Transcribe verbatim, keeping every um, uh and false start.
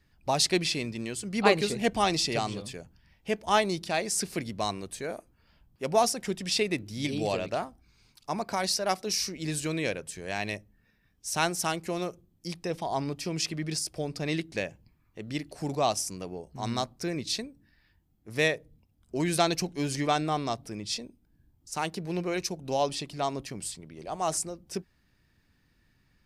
Başka bir şeyini dinliyorsun. Bir bakıyorsun şey. hep aynı şeyi Tabii anlatıyor. Canım. Hep aynı hikayeyi sıfır gibi anlatıyor. Ya bu aslında kötü bir şey de değil, değil bu arada. Ki. Ama karşı tarafta şu illüzyonu yaratıyor. Yani sen sanki onu ilk defa anlatıyormuş gibi bir spontanelikle, bir kurgu aslında bu. Hmm. Anlattığın için ve o yüzden de çok özgüvenli anlattığın için sanki bunu böyle çok doğal bir şekilde anlatıyormuşsun gibi geliyor. Ama aslında tıp